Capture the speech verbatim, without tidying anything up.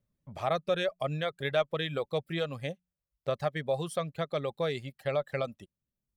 ଭାରତରେ ଅନ୍ୟ କ୍ରୀଡ଼ା ପରି ଲୋକପ୍ରିୟ ନୁହେଁ ତଥାପି ବହୁ ସଂଖ୍ୟକ ଲୋକ ଏହି ଖେଳ ଖେଳନ୍ତି ।